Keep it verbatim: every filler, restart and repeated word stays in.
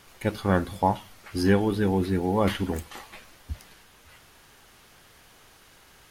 quatre-vingt-trois, zéro zéro zéro à Toulon